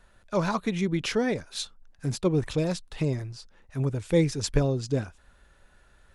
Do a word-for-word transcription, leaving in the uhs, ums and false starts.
Oh, how could you betray us?" and stood with clasped hands and with a face as pale as death.